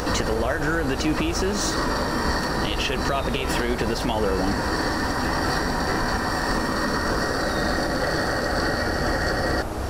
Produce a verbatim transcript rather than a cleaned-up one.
to the larger of the two pieces, and it should propagate through to the smaller one.